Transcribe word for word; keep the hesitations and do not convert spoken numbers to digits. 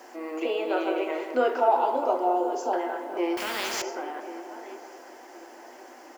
pain or something. No, correct. I know got the 色良 one.